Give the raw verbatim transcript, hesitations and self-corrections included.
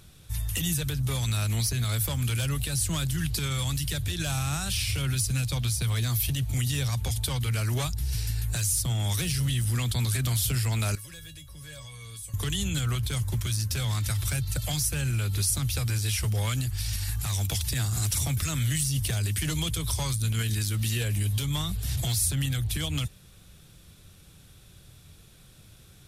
Elisabeth Borne a annoncé une réforme de l'allocation adulte handicapé, la A H. Le sénateur de Sévrien, Philippe Mouillet, rapporteur de la loi, s'en réjouit. Vous l'entendrez dans ce journal. Vous l'avez découvert sur Colline, l'auteur, compositeur, interprète Ansel de Saint-Pierre-des-Échaubrognes a remporté un, un tremplin musical. Et puis le motocross de Noailles-les-Aubiers a lieu demain en semi-nocturne.